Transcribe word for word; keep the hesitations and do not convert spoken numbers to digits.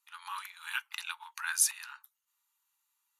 lamang oywer i lobo Brazil.